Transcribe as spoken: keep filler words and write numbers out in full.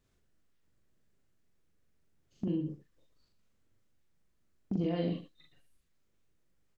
Mm, ya, ya.